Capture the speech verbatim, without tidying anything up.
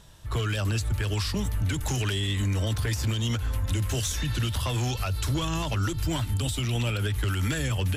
L'école Ernest Perrochon de Courlay. Une rentrée synonyme de poursuite de travaux à Thouars. Le point dans ce journal avec le maire